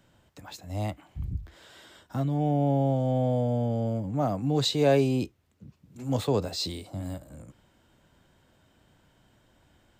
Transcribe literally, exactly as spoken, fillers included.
ってましたね。あのー、まあもう試合もそうだし、うん